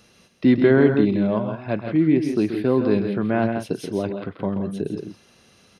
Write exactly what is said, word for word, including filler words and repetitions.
DiBerardino had previously filled in for Mathis at select performances.